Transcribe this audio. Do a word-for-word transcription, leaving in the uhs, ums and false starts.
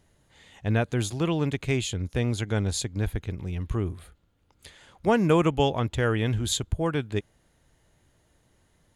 and that there's little indication things are going to significantly improve. One notable Ontarian who supported the